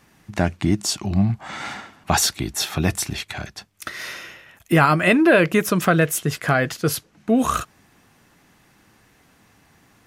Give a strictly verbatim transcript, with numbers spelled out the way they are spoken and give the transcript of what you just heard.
Da geht's um, was geht's? Verletzlichkeit. Ja, am Ende geht's um Verletzlichkeit. Das Buch